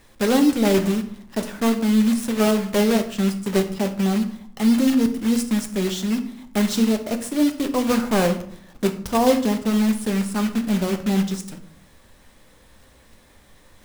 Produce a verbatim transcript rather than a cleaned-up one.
The landlady had heard them in several directions to the cabman, ending with Euston Station, and she had accidentally overheard the tall gentleman saying something about Manchester.